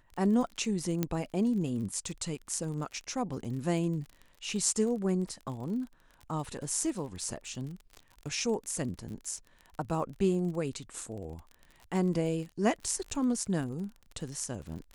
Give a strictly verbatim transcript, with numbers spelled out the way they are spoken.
and not choosing by any means to take so much trouble in vain, she still went on, after a civil reception, a short sentence about being waited for, and a "let Sir Thomas know" to the servant.